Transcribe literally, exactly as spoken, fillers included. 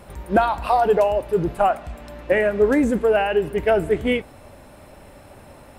not hot at all to the touch. And the reason for that is because the heat